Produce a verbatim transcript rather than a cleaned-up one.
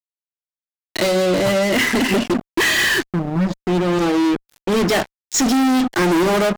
えー、面白い。えー、じゃあ、次、あの、ヨーロッ